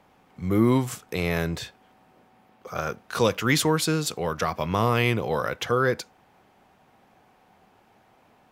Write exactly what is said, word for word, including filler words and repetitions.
move and uh, collect resources or drop a mine or a turret.